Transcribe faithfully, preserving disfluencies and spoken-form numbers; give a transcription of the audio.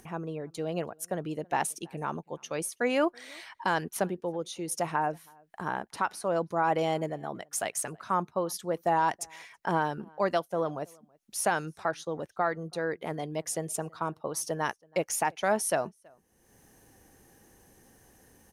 how many you're doing and what's going to be the best economical choice for you. Um, some people will choose to have uh, topsoil brought in, and then they'll mix like some compost with that, um, or they'll fill them with some partial with garden dirt and then mix in some compost and that, et cetera. So